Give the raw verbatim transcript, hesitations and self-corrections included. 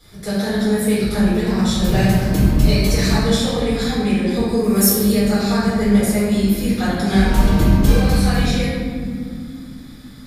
دقائق ما في قريب العاشرة. اتحاد الشغل يحمل الحكومة مسؤولية الحادث المأساوي في قرقنة.